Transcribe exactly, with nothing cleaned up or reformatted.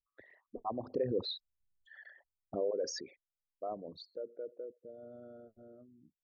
Vamos, tres, dos. Ahora sí. Vamos. Ta, ta, ta, ta.